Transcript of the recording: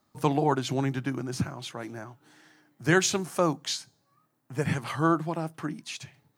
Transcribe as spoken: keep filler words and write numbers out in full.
the Lord is wanting to do in this house right now. There's some folks that have heard what I've preached.